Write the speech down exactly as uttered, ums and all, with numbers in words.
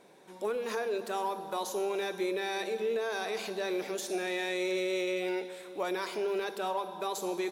قل هل تربصون بنا إلا إحدى الحسنيين ونحن نتربص بكم